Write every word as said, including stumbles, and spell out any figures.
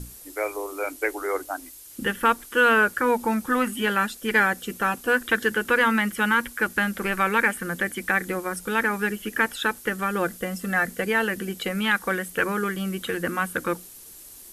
nivelul întregului organism. De fapt, ca o concluzie la știrea citată, cercetătorii au menționat că pentru evaluarea sănătății cardiovasculare au verificat șapte valori: tensiunea arterială, glicemia, colesterolul, indicele de masă corporală